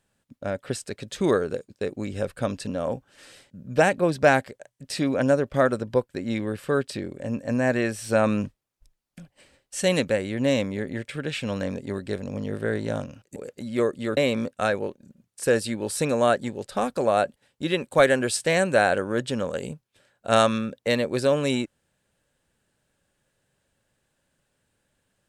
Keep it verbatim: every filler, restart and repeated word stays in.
uh, Krista Couture that, that we have come to know. That goes back to another part of the book that you refer to, and, and that is um, Seynebe, your name, your your traditional name that you were given when you were very young. Your your name, I will says you will sing a lot, you will talk a lot. You didn't quite understand that originally, um, and it was only